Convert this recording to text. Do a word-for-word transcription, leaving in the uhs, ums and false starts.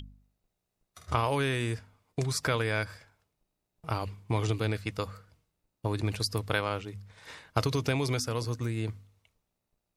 A o jej úskaliach a možno benefitoch. A uvidíme, čo z toho preváži. A túto tému sme sa rozhodli